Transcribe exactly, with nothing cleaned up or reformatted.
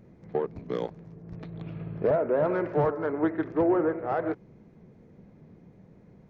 Important, Bill. Yeah, damn important, and we could go with it. I just...